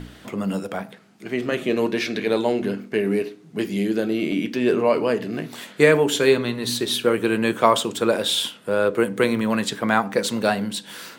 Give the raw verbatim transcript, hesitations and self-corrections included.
Compliment at the back. If he's making an audition to get a longer period with you, then he, he did it the right way, didn't he? Yeah, we'll see. I mean, it's, it's very good of Newcastle to let us uh, bring, bring him. He wanted to come out and get some games.